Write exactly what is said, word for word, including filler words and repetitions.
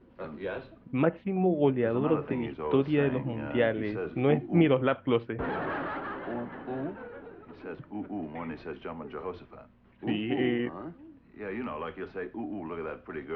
Máximo goleador de la historia de los mundiales. No es Miroslav Klose. Sí.